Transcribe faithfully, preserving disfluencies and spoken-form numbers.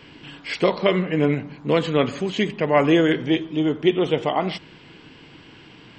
Stockholm in den neunzehnhundertfünfzig, da war Levi, Levi Petrus der Veranstalter